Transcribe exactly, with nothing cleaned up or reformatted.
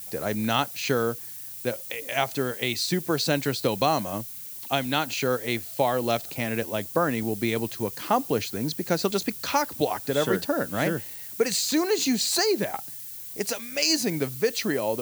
elected. I'm not sure that after a super centrist Obama, I'm not sure a far left candidate like Bernie will be able to accomplish things because he'll just be cock-blocked at every sure, turn, right? Sure. But as soon as you say that, it's amazing the vitriol that